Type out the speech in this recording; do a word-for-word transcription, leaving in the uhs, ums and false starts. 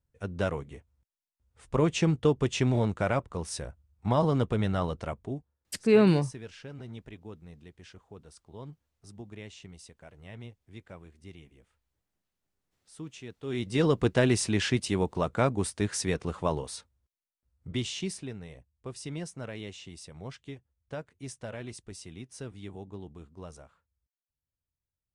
от дороги. Впрочем, то, почему он карабкался, мало напоминало тропу, совершенно непригодный для пешехода склон с бугрящимися корнями вековых деревьев. Сучья то и дело пытались лишить его клока густых светлых волос. Бесчисленные, повсеместно роящиеся мошки так и старались поселиться в его голубых глазах.